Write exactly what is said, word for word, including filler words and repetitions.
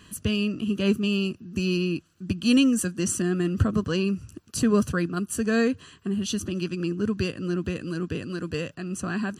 It's been, he gave me the beginnings of this sermon probably two or three months ago, and has just been giving me little bit and little bit and little bit and little bit. And so I have